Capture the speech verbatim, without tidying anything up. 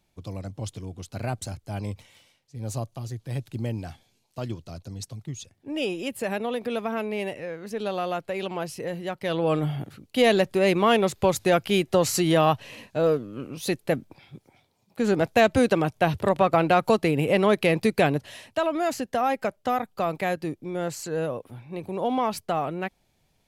kun tuollainen postiluukusta räpsähtää, niin siinä saattaa sitten hetki mennä tajuta, että mistä on kyse. Niin, itsehän olin kyllä vähän niin sillä lailla, että ilmaisjakelu on kielletty, ei mainospostia, kiitos, ja äh, sitten kysymättä ja pyytämättä propagandaa kotiin, niin en oikein tykännyt. Täällä on myös sitten aika tarkkaan käyty myös äh, niin kuin omasta näkökulmasta